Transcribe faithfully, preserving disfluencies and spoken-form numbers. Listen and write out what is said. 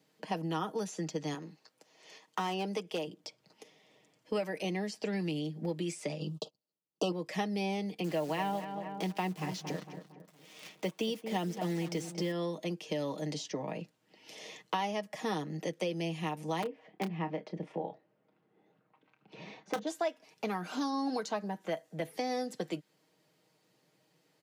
have not listened to them. I am the gate. Whoever enters through me will be saved. They will come in and go out and find pasture. The thief comes only to steal and kill and destroy. I have come that they may have life and have it to the full. So just like in our home, we're talking about the, the fence with the